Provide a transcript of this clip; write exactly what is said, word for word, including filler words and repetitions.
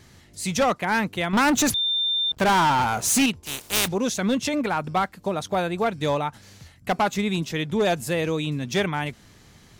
Si gioca anche a Manchester tra City e Borussia Mönchengladbach, con la squadra di Guardiola capace di vincere due a zero in Germania.